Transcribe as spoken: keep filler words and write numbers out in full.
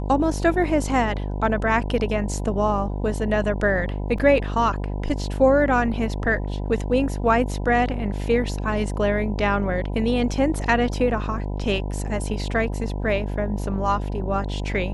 Almost over his head, on a bracket against the wall, was another bird, a great hawk, pitched forward on his perch, with wings widespread and fierce eyes glaring downward, in the intense attitude a hawk takes as he strikes his prey from some lofty watch tree.